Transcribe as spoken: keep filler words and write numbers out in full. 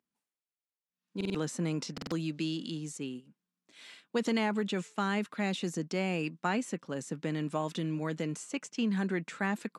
You're listening to W B E Z. With an average of five crashes a day, bicyclists have been involved in more than sixteen hundred traffic